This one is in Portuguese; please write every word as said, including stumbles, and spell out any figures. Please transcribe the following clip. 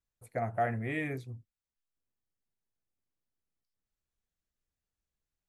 Fica na carne mesmo.